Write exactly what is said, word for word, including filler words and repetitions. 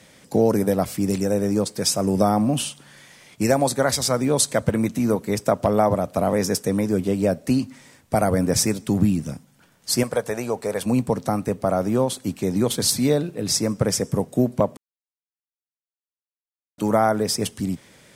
Y de la fidelidad de Dios te saludamos y damos gracias a Dios que ha permitido que esta palabra a través de este medio llegue a ti para bendecir tu vida. Siempre te digo que eres muy importante para Dios y que Dios es fiel. Él siempre se preocupa por naturales y espirituales.